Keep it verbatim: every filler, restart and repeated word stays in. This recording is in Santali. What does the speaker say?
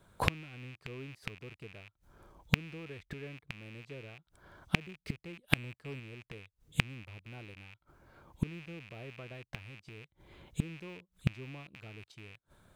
ᱠᱷᱚᱱ ᱟᱹᱱᱟᱹᱭᱠᱟᱹᱣᱤᱧ ᱥᱚᱫᱚᱨ ᱠᱮᱫᱟ᱾ ᱩᱱᱫᱚ ᱨᱮᱥᱴᱩᱨᱮᱱᱴ ᱢᱮᱱᱮᱡᱟᱨᱟᱜ ᱟᱹᱰᱤ ᱠᱮᱴᱮᱡ ᱟᱹᱱᱟᱹᱭᱠᱟᱹᱣ ᱧᱮᱞᱛᱮ ᱤᱧᱤᱧ ᱵᱷᱟᱵᱽᱱᱟ ᱞᱮᱱᱟ᱾ ᱩᱱᱤ ᱫᱚ ᱵᱟᱭ ᱵᱟᱰᱟᱭ ᱛᱟᱦᱮᱸ ᱡᱮ ᱤᱧ ᱫᱚ ᱡᱚᱢᱟᱜ ᱜᱟᱞᱚᱪᱤᱭᱟᱹ᱾